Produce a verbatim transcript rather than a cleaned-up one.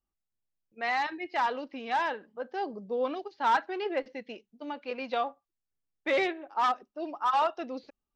मैं भी चालू थी यार, मतलब दोनों को साथ में नहीं भेजती थी, तुम अकेली जाओ, फिर आ, तुम आओ तो दूसरे